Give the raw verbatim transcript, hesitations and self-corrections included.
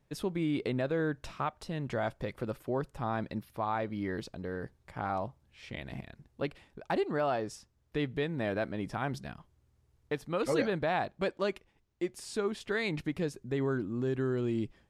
This will be another top ten draft pick for the fourth time in five years under Kyle Shanahan. Like, I didn't realize they've been there that many times now. It's mostly oh, yeah. been bad, but like, it's so strange because they were literally